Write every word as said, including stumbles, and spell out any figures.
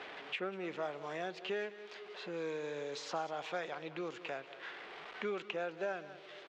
چون میفرماید که صرفه یعنی دور کرد. دور کردن